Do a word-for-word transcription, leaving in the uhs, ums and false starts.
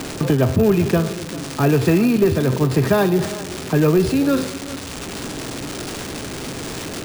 de la pública, a los ediles, a los concejales, a los vecinos